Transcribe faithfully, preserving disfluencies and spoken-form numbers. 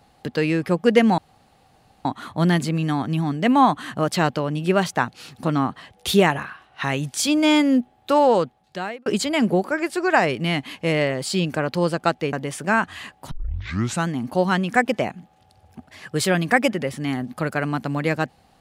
という曲でもおなじみの、日本でもチャートを賑わしたこのティアラ、はい、いちねんとだいぶいちねんごかげつぐらいね、えー、シーンから遠ざかっていたんですが、じゅうさんねんこう半にかけて後ろにかけてですね、これからまた盛り上がって